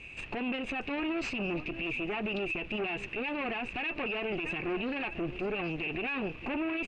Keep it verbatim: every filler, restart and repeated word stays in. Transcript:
Conversatorios y multiplicidad de iniciativas creadoras para apoyar el desarrollo de la cultura underground, como es